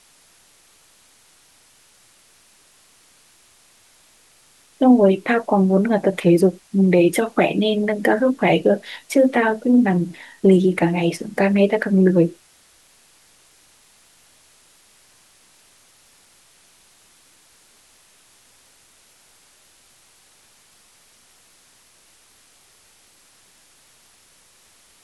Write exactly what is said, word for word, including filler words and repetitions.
Xong rồi tao còn muốn là tập thể dục để cho khỏe, nên nâng cao sức khỏe cơ, chứ tao cứ nằm lì cả ngày, càng ngày tao càng lười.